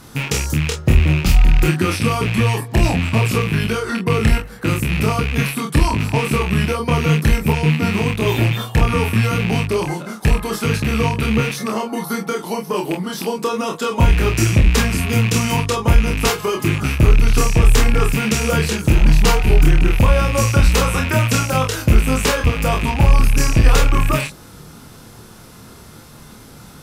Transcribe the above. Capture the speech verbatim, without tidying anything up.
Dicker Schlagloch, boom, hab schon wieder überlebt. Ganzen Tag nichts zu tun, außer wieder mal ein Dreh vor um den Hund herum. Fall auf wie ein Mutterhund, Grund durch schlecht gelaunte Menschen. Hamburg sind der Grund, warum ich runter nach Jamaika bin. Kingston im Toyota meine Zeit verbringen. Könnte schon passieren, dass wir eine Leiche sind, nicht mein Problem. Wir feiern auf der Straße ganze Nacht, bis es selber Nacht. Du morgens nehmen die halbe Flasche.